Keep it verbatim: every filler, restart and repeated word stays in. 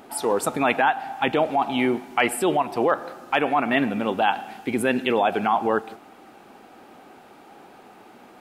or something like that, I don't want you, I still want it to work. I don't want a man in the middle of that, because then it'll either not work